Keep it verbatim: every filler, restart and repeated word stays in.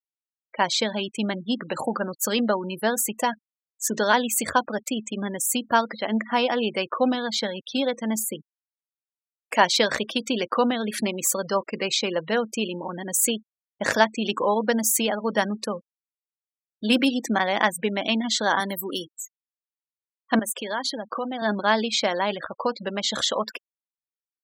כאשר הייתי מנהיג בחוג הנוצרים באוניברסיטה, סודרה לי שיחה פרטית עם הנשיא פארק ג'אנג-היי על ידי כומר אשר הכיר את הנשיא. כאשר חיכיתי לכומר לפני משרדו כדי שילווה אותי למעון הנשיא, החלטתי לגעור בנשיא על רודנותו. ליבי התמלא אז במעין השראה נבואית. המזכירה של הכומר אמרה לי שעליי לחכות במשך שעות